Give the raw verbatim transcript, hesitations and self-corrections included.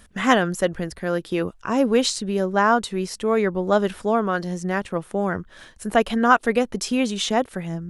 "Madam," said Prince Curlicue, "I wish to be allowed to restore your beloved Florimond to his natural form, since I cannot forget the tears you shed for him."